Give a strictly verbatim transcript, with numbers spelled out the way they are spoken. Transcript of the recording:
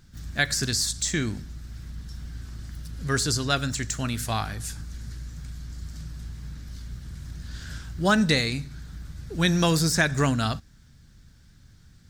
Exodus two, verses eleven through twenty-five. One day, when Moses had grown up,